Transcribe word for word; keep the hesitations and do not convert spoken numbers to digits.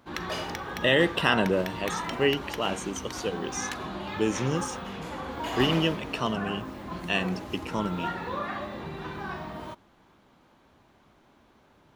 Air Canada has three classes of service: Business, Premium Economy, and Economy.